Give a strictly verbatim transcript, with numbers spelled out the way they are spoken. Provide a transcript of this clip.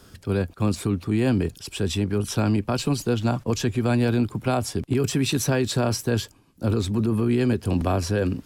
które konsultujemy z przedsiębiorcami, patrząc też na oczekiwania rynku pracy. I oczywiście cały czas też rozbudowujemy tą bazę